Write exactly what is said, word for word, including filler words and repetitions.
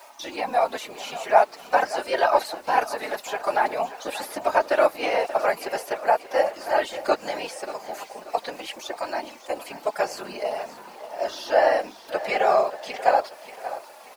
Żyjemy od osiemdziesięciu lat. Bardzo wiele osób, bardzo wiele w przekonaniu, że wszyscy bohaterowie obrońcy Westerplatte znaleźli godne miejsce w Ochówku. O tym byliśmy przekonani. Ten film pokazuje, że dopiero kilka lat